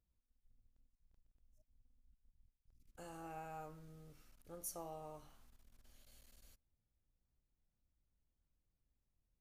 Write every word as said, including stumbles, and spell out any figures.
Ehm, non so.